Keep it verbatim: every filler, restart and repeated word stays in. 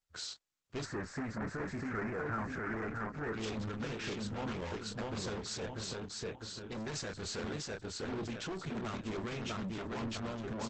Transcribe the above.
This is season thirty-three of How to Relate Completely in the Matrix Monologues, episode six. Episode six. In this episode, this episode, we will be talking about the arrangement of one's non-consensual